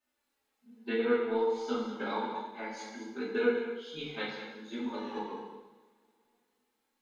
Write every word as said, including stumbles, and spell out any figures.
There was some doubt as to whether he had consumed alcohol.